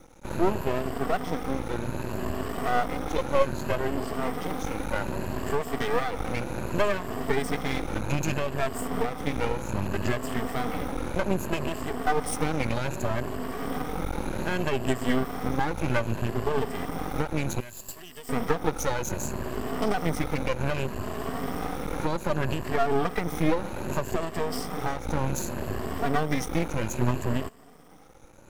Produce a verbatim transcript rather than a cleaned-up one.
moving, production moving, uh, into approaches that are using our G-string family. Proof to be right. I mean, no, basically, the digital has what we know from the Jetstream family. That means they give you outstanding lifetime, and they give you multi-level capability. That means we have three different droplet sizes, and that means you can get really twelve hundred D P I look and feel for filters, halftones, and all these details you want to read.